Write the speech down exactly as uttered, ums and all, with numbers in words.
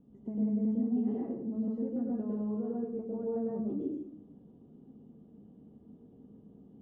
Tendencias mundiales. No sé si de pronto lo has visto por las noticias.